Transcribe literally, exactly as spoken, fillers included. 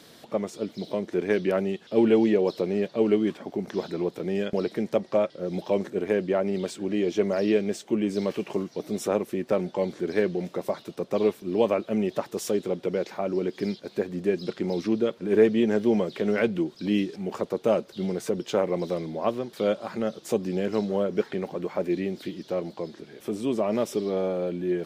مسألة مقاومة الإرهاب يعني أولوية وطنية، أولوية حكومة الوحدة الوطنية، ولكن تبقى مقاومة الإرهاب يعني مسؤولية جماعية، الناس كل لازم تدخل وتنصهر في إطار مقاومة الإرهاب ومكافحة التطرف. الوضع الأمني تحت السيطرة بطبيعة الحال، ولكن التهديدات بقي موجودة. الإرهابيين هذوما كانوا يعدوا لمخططات بمناسبة شهر رمضان المعظم، فاحنا تصدينا لهم وبقي نقعدوا حذرين في إطار مقاومة الإرهاب. في الزوز عناصر اللي